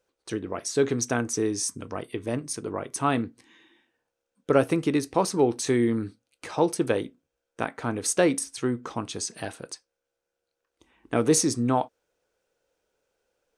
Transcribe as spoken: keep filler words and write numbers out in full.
through the right circumstances, the right events at the right time. But I think it is possible to cultivate that kind of state through conscious effort. Now, this is not